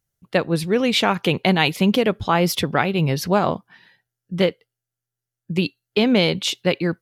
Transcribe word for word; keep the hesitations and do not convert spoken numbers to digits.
that was really shocking, and I think it applies to writing as well, that the image that you're